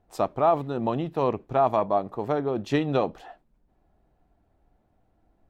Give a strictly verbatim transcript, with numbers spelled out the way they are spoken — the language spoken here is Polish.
Caprawny monitor prawa bankowego. Dzień dobry.